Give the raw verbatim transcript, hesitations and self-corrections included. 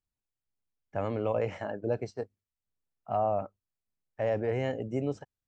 تمام، اللي هو ايه بيقول لك الش... اه، هي هي دي النسخه